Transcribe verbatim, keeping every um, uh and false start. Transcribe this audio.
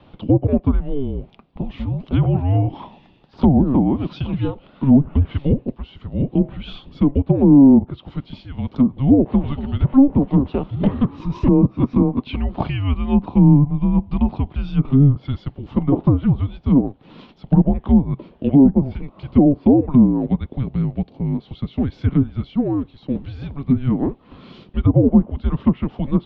Trop comment allez-vous? Bonjour. Et bonjour. Ça va, ça va, merci. Très bien. Oui, il fait beau, en plus il fait beau. En plus, c'est un beau temps, euh, qu'est-ce que vous faites ici? Vous êtes dehors en train de vous occuper des plantes un peu. Tiens, c'est ça, c'est ça. Tu nous prives de notre, de notre, de notre plaisir. C'est pour faire des partager aux auditeurs. C'est pour la bonne cause. On va passer une petite heure ensemble, on va découvrir ben, votre association et ses réalisations, hein, qui sont visibles d'ailleurs. Hein. Mais d'abord, on va écouter le Flash Info